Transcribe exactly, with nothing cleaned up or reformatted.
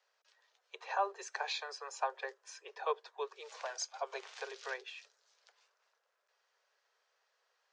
It held discussions on subjects it hoped would influence public deliberation.